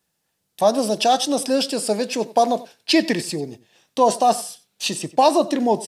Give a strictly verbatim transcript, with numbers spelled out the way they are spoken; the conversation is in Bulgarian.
Това не означава, че на следващия съвет ще отпаднат четири силни. Тоест аз ще си пазя трима от